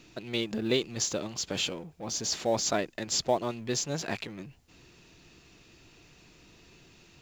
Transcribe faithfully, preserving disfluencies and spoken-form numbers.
What made the late Mister Ng special was his foresight and spot-on business acumen.